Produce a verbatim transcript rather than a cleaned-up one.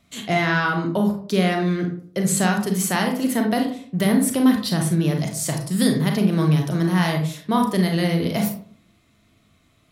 Um, och um, en söt dessert till exempel, den ska matchas med ett sött vin. Här tänker många att om den här maten eller